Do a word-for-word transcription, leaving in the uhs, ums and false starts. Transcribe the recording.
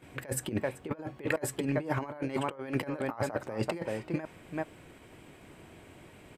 का स्किन का इसके वाला पेट का स्किन भी हमारा नेक्स्ट वेवन के अंदर आ सकता है। ठीक है, ठीक है मैं